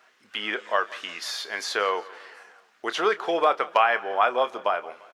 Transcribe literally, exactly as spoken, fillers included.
be our peace. And so what's really cool about the Bible, I love the Bible.